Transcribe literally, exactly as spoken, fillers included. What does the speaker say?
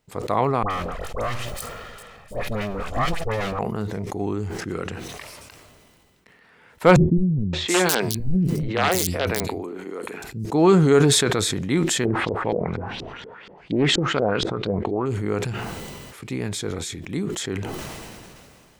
for daglejeren og børst, at man fremfører navnet den gode hyrde. Først siger han, jeg er den gode hyrde. Den gode hyrde sætter sit liv til for fårene. Jesus er altså den gode hyrde, fordi han sætter sit liv til